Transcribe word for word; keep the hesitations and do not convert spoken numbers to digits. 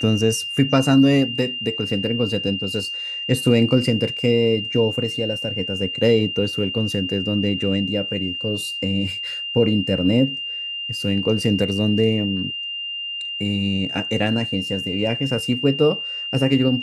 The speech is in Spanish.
Entonces fui pasando de, de, de call center en call center. Entonces estuve en call center que yo ofrecía las tarjetas de crédito, estuve en call centers donde yo vendía periódicos eh, por internet, estuve en call centers donde mm, eh, a- eran agencias de viajes, así fue todo, hasta que llegó un